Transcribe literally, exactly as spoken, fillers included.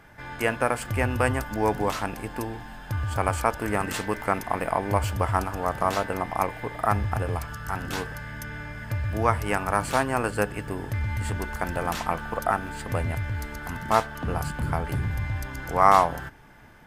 Di antara sekian banyak buah-buahan itu, salah satu yang disebutkan oleh Allah Subhanahu wa Ta'ala dalam Al-Quran adalah anggur. Buah yang rasanya lezat itu disebutkan dalam Al-Quran sebanyak empat belas kali. Wow!